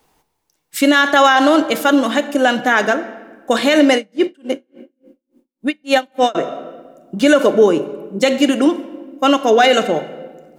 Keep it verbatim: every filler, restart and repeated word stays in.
fina tawa noon e fannu hakkilantagal ko helmere jiptude wiɗɗiyankoɓe gila ko ɓooyi jaggiɗi ɗum hono ko wayloto